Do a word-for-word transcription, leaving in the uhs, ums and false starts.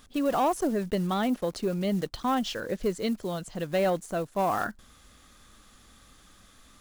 He would also have been mindful to amend the tonsure if his influence had availed so far.